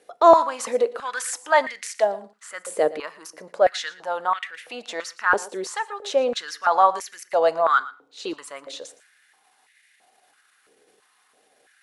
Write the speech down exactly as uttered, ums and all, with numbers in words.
always heard it called a splendid stone, said Sepia, whose complexion, though not her features, passed through several changes while all this was going on. She was anxious.